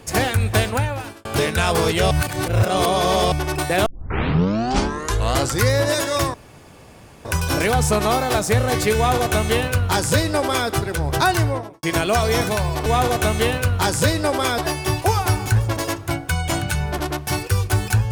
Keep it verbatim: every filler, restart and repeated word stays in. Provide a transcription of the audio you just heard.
Gente nueva de Nabo yo. De... Así es, Diego. Arriba Sonora, la Sierra de Chihuahua también. Así nomás, primo. ¡Ánimo! Sinaloa viejo, Chihuahua también. Así nomás.